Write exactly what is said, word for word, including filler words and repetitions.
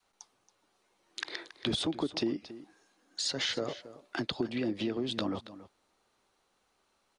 De son côté, Sacha introduit un virus dans leur